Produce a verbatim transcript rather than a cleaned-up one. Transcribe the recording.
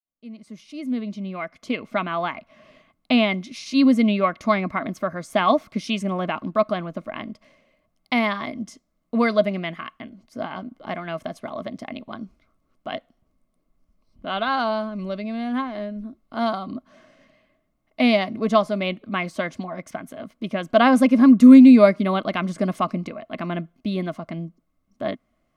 in, so she's moving to New York too from L A. And she was in New York touring apartments for herself because she's going to live out in Brooklyn with a friend. And we're living in Manhattan. So, um, I don't know if that's relevant to anyone, but ta-da, I'm living in Manhattan. Um, and which also made my search more expensive because, but I was like, if I'm doing New York, you know what? Like, I'm just going to fucking do it. Like, I'm going to be in the fucking, the